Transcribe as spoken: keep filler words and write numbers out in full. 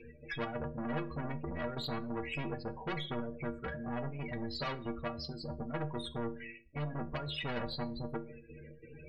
traveled to the Mayo Clinic in Arizona, where she is a course director for anatomy and histology classes at the medical school and the vice chair of scientific